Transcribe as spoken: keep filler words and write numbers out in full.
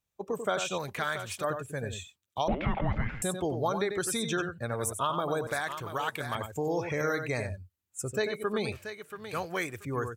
professional and kind from start to finish. All took with a simple one-day procedure, and I was on my way back to rocking my full hair again. So take it from me. Don't wait if you are